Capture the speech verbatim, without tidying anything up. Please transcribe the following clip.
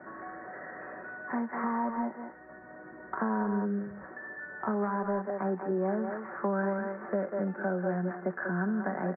I've had um, a lot of ideas for certain programs to come, but I